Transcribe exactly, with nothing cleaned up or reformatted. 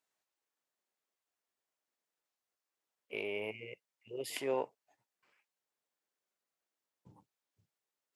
ええ、どうしよう。